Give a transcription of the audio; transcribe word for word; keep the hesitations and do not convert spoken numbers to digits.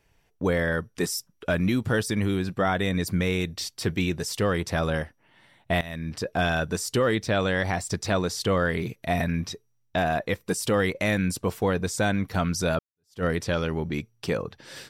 where this a new person who is brought in is made to be the storyteller, and uh, the storyteller has to tell a story, and uh, if the story ends before the sun comes up, the storyteller will be killed.